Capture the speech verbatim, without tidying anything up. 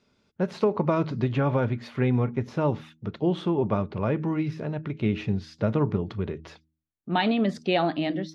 Let's talk about the JavaFX framework itself, but also about the libraries and applications that are built with it. My name is Gail Anderson.